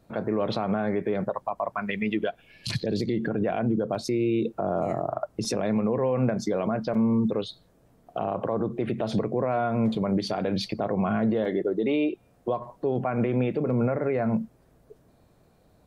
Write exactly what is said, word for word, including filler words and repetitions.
di luar sana gitu yang terpapar pandemi juga dari segi kerjaan juga pasti uh, istilahnya menurun dan segala macam, terus uh, produktivitas berkurang, cuman bisa ada di sekitar rumah aja gitu. Jadi waktu pandemi itu benar-benar yang